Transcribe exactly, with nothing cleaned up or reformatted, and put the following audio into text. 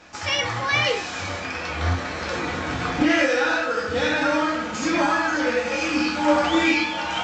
Same place! Yeah, for ten hundred eighty-four feet.